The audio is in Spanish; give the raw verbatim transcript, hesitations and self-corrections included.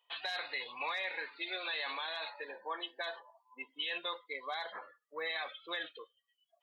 tarde, Moe recibe una llamada telefónica diciendo que Bart fue absuelto.